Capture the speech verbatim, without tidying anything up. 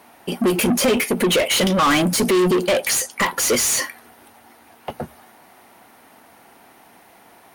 we can take the projection line to be the x-axis.